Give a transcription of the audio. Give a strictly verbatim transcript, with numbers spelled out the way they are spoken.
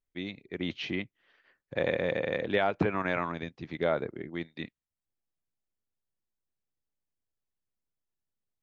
Ricci, eh, le altre non erano identificate, quindi